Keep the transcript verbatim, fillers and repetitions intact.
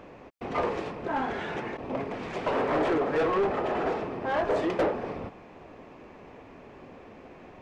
Posso vederlo? Eh? Sì.